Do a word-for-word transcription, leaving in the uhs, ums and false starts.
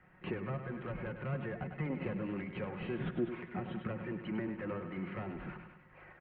Ceva pentru a se atrage atenția domnului Ceaușescu asupra sentimentelor din Franța.